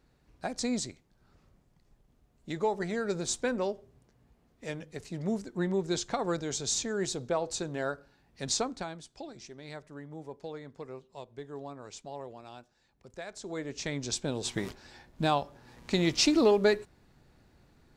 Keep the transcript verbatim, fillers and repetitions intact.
That's easy. You go over here to the spindle, and if you move, remove this cover, there's a series of belts in there, and sometimes pulleys. You may have to remove a pulley and put a, a bigger one or a smaller one on, but that's a way to change the spindle speed. Now, can you cheat a little bit?